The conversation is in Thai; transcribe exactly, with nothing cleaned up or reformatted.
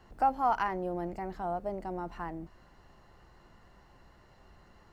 ก็พออ่านอยู่เหมือนกันค่ะว่าเป็นกรรมพันธุ์